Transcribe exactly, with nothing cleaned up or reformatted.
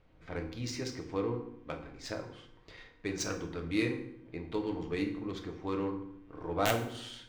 franquicias que fueron vandalizados, pensando también en todos los vehículos que fueron robados